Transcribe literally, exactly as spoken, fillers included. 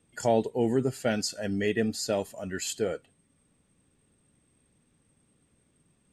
He called over the fence and made himself understood.